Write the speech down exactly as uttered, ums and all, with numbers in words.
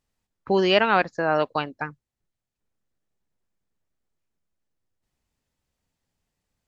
Pudieron haberse dado cuenta.